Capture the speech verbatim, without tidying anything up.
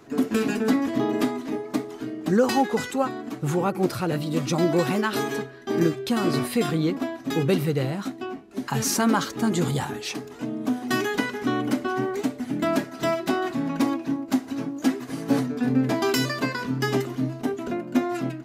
Laurent Courtois vous racontera la vie de Django Reinhardt le quinze février au Belvédère à Saint-Martin-du-Riage.